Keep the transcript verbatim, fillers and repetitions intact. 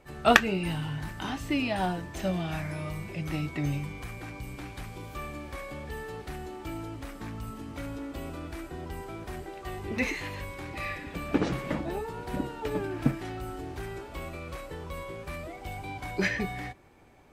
Okay, y'all. I'll see y'all tomorrow in day three.